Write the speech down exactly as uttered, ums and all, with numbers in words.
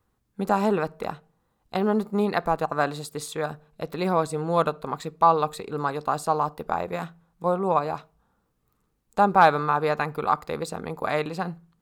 Mitä helvettiä? En mä nyt niin epäterveellisesti syö, että lihoisin muodottomaksi palloksi ilman jotain salaattipäiviä. Voi luoja. Tämän päivän mä vietän kyllä aktiivisemmin kuin eilisen.